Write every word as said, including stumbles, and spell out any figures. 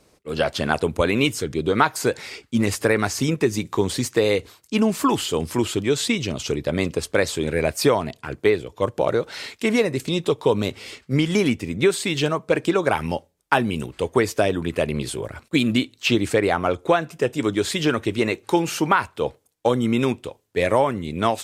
L'ho già accennato un po' all'inizio, il V O due max in estrema sintesi consiste in un flusso, un flusso di ossigeno solitamente espresso in relazione al peso corporeo che viene definito come millilitri di ossigeno per chilogrammo al minuto. Questa è l'unità di misura. Quindi ci riferiamo al quantitativo di ossigeno che viene consumato ogni minuto per ogni nostro